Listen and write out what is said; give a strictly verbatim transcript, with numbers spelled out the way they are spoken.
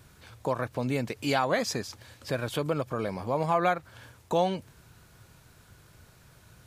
correspondiente y a veces se resuelven los problemas. Vamos a hablar con